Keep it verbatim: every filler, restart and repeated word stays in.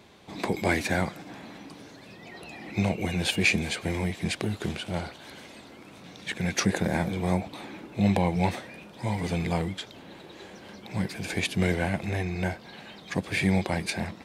Put bait out. Not when there's fish in the swim or you can spook them, so just going to trickle it out as well, one by one, rather than loads. Wait for the fish to move out and then uh, drop a few more baits out.